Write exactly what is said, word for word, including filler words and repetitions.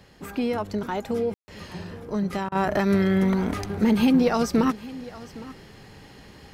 Ich gehe auf den Reiterhof und da ähm, mein Handy ausmache.